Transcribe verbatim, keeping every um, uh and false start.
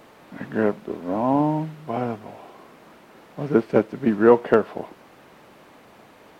I grabbed the wrong Bible. I'll just have to be real careful.